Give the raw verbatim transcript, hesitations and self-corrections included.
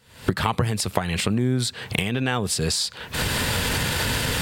For comprehensive financial news and analysis,